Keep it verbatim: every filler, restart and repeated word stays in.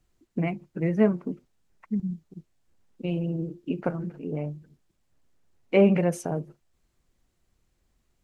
né? Por exemplo. Uhum. E, e pronto, e é, é engraçado.